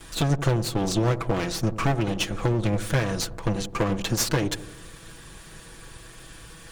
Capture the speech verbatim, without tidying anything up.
to the consuls likewise the privilege of holding fairs upon his private estate.